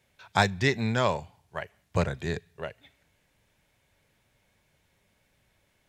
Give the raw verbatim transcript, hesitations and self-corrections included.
I didn't know. Right. But I did. Right.